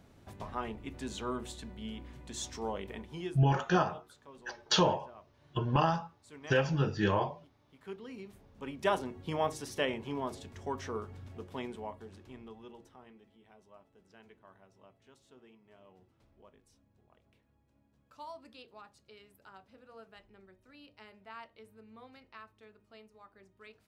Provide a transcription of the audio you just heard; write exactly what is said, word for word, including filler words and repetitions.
behind. It deserves to be destroyed, and he is Morgan to yma ddefnyddio. He could leave, but he doesn't. He wants to stay, and he wants to torture the Planeswalkers in the little time that he has left, that Zendikar has left, just so they know what it's like. Call of the Gatewatch is uh, pivotal event number three, and that is the moment after the Planeswalkers break